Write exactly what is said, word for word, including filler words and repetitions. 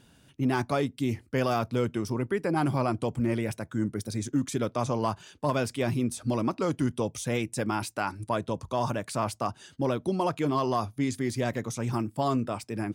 niin nämä kaikki pelaajat löytyy suurin piirtein N H L:n top neljästä kympistä, siis yksilötasolla. Pavelski ja Hintz, molemmat löytyy top seitsemästä vai top kahdeksasta. Mole, kummallakin on alla viisi viisi jääkiekossa ihan fantastinen